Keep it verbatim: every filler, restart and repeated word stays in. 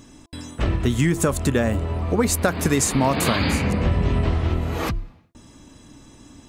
The youth of today always stuck to their smartphones.